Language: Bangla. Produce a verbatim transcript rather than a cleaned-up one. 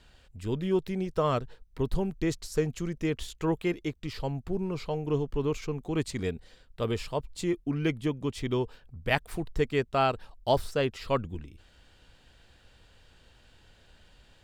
যদিও তিনি তাঁর প্রথম টেস্ট সেঞ্চুরিতে স্ট্রোকের একটি সম্পূর্ণ সংগ্রহ প্রদর্শন করেছিলেন, তবে সবচেয়ে উল্লেখযোগ্য ছিল ব্যাকফুট থেকে তাঁর অফ সাইড শটগুলি।